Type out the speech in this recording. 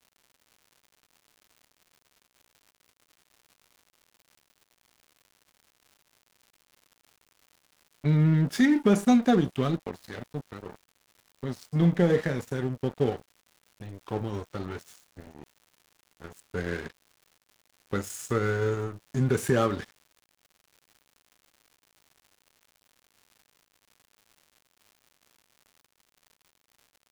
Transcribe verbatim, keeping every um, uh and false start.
Mm, sí, bastante habitual, por cierto, pero pues nunca deja de ser un poco incómodo, tal vez. Este, pues eh, indeseable.